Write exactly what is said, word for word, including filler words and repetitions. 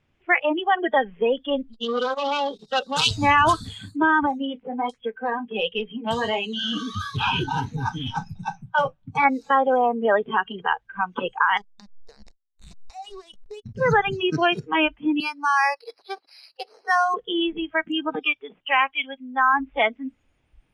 For anyone with a vacant uterus, but right now, Mama needs some extra crumb cake, if you know what I mean. Oh, and by the way, I'm really talking about crumb cake on. Anyway, thanks for letting me voice my opinion, Mark. It's just, it's so easy for people to get distracted with nonsense and